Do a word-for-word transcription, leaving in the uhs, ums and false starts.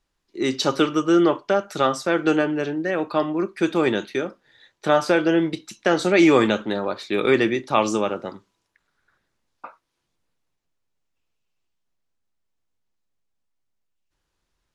Eee, çatırdadığı nokta transfer dönemlerinde Okan Buruk kötü oynatıyor. Transfer dönemi bittikten sonra iyi oynatmaya başlıyor. Öyle bir tarzı var adamın.